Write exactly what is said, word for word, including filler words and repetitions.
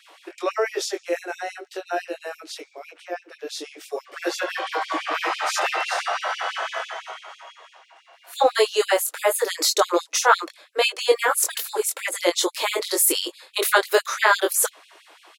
Glorious again, I am tonight announcing my candidacy for President of the United States. Former U S President Donald Trump made the announcement for his presidential candidacy in front of a crowd of